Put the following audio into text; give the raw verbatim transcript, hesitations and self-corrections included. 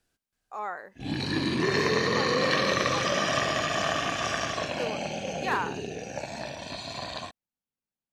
are. So, yeah.